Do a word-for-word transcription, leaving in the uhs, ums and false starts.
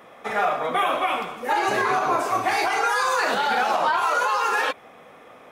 Boom, boom.